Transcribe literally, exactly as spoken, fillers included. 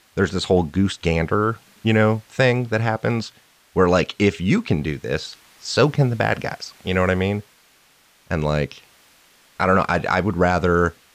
there's this whole goose gander, you know, thing that happens where, like, if you can do this, so can the bad guys. You know what I mean? And, like, I don't know. I I would rather